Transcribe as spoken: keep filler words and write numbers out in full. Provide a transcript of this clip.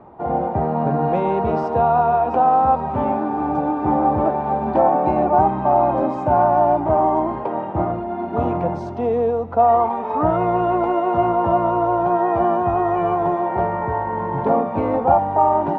When maybe stars are few, don't give up on us, I know we can still come through. Don't give up on us.